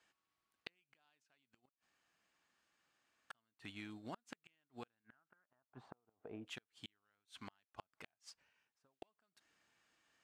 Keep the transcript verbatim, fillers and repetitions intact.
Hey guys, how you doing? Coming to you once again with another episode of Age of Heroes, my podcast. So welcome to